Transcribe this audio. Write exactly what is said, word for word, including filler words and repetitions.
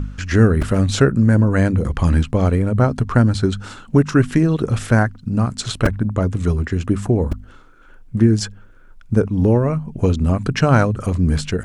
The jury found certain memoranda upon his body and about the premises which revealed a fact not suspected by the villagers before, viz., that Laura was not the child of Mister